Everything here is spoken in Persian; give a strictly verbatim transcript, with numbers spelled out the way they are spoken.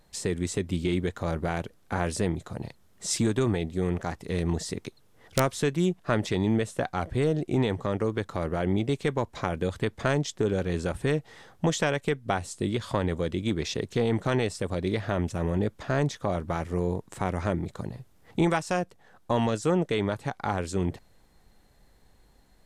سرویس دیگه‌ای به کاربر عرضه میکنه. سی و دو میلیون قطعه موسیقی. راپسودی همچنین مثل اپل این امکان رو به کاربر میده که با پرداخت پنج دلار اضافه مشترک بستگی خانوادگی بشه که امکان استفاده همزمان پنج کاربر رو فراهم میکنه. این وسط آمازون قیمت ارزون